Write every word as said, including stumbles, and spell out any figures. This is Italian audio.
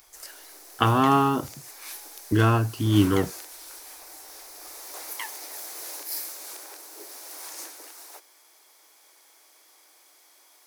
Agatino.